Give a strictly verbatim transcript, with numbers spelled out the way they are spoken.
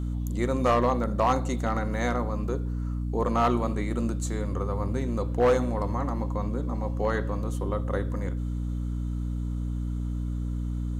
இருந்தாலும் அந்த டாங்கிக்கான நேரம் வந்து ஒரு நாள் வந்து இருந்துச்சுன்றதை வந்து இந்த போயம் மூலமாக நமக்கு வந்து நம்ம போயட் வந்து சொல்ல ட்ரை பண்ணியிருக்கு.